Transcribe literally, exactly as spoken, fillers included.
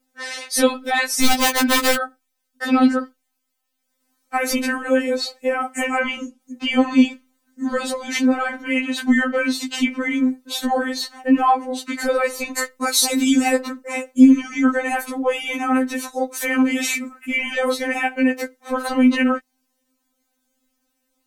So that seems like another conundrum. I think it really is, yeah. And I mean, the only resolution that I've made is weird, but is to keep reading stories and novels, because I think, let's say that you had to, you knew you were going to have to weigh in on a difficult family issue. You knew that was going to happen at the forthcoming dinner.